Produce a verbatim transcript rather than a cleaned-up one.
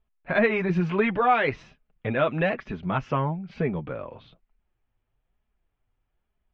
Hey, this is Lee Brice, and up next is my song, Single Bells.